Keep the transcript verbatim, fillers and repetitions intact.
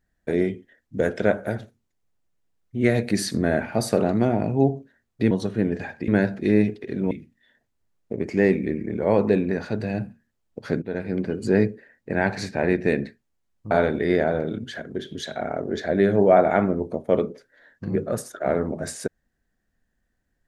إيه، بترقى، يعكس ما حصل معه للموظفين اللي تحتيه مات إيه الم... فبتلاقي ال- ال- العقدة اللي أخدها، واخد بالك أنت إزاي، انعكست عليه تاني، على مم. الإيه، على ال- مش مش مش ع- مش عليه هو، على عمله كفرد، مم. بيأثر على المؤسسة.